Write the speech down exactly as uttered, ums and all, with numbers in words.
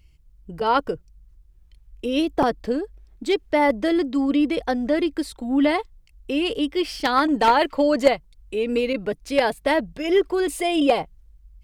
गाह्कः "एह् तत्थ जे पैदल दूरी दे अंदर इक स्कूल ऐ, एह् इक शानदार खोज ऐ। एह् मेरे बच्चे आस्तै बिलकुल स्हेई ऐ।